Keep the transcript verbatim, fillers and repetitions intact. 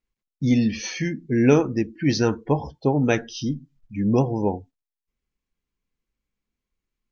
Il fut l'un des plus importants maquis du Morvan.